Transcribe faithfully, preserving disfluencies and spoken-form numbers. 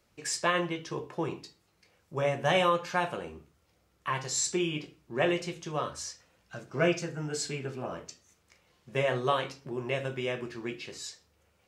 expanded to a point where they are travelling at a speed relative to us of greater than the speed of light, their light will never be able to reach us.